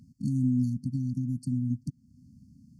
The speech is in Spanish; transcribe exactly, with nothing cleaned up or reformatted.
en la época de